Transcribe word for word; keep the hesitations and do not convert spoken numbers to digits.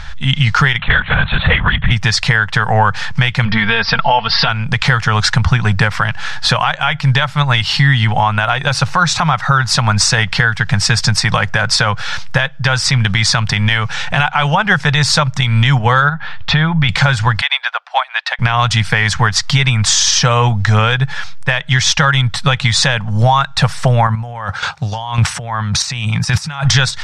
you create a character that says, hey, repeat this character or make him do this, and all of a sudden the character looks completely different. So I, I can definitely hear you on that. I, that's the first time I've heard someone say character consistency like that. So that does seem to be something new. And I, I wonder if it is something newer too, because we're getting to the point in the technology phase where it's getting so good that you're starting to, like you said, want to form more long form scenes. It's not just